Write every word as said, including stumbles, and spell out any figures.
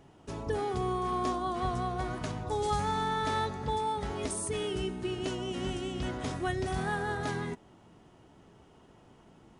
Huwag mong isipin, wala